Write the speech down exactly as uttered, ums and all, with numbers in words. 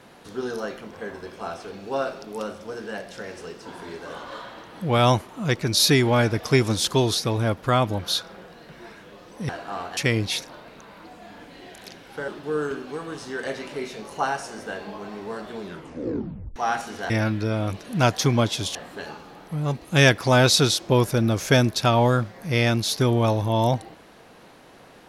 Really like compared to the classroom? What was what did that translate to for you then? Well, I can see why the Cleveland schools still have problems. It uh, changed. Where, where was your education classes then when you weren't doing your classes? At and uh, not too much has changed. Well, I had classes both in the Fenn Tower and Stillwell Hall.